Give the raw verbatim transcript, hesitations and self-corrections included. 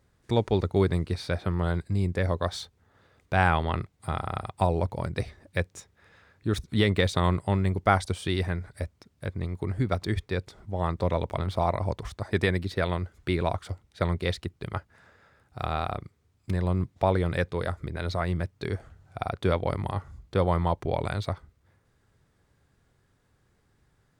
lopulta kuitenkin se semmoinen niin tehokas pääoman ää, allokointi, että just Jenkeissä on, on niin kuin päästy siihen, että, että niin kuin hyvät yhtiöt vaan todella paljon saa rahoitusta. Ja tietenkin siellä on piilaakso, siellä on keskittymä. Ää, niillä on paljon etuja, mitä ne saa imettyä ää, työvoimaa, työvoimaa puoleensa.